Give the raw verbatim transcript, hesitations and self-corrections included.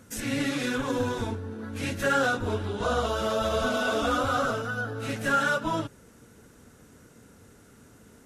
سيروا كتاب الله كتاب